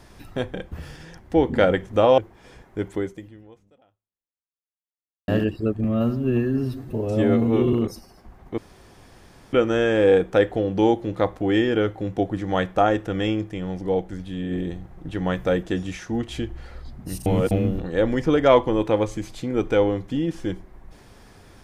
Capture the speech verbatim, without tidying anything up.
Pô, cara, que da hora. Depois tem que me mostrar. É, já fiz algumas vezes, pô, Que é um eu, dos... né, taekwondo com capoeira, com um pouco de Muay Thai também, tem uns golpes de, de Muay Thai que é de chute. Então Sim, é, sim. um- é muito legal quando eu tava assistindo até o One Piece.